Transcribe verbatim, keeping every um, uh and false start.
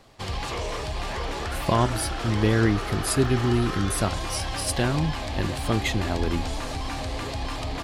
Fobs vary considerably in size, style, and functionality.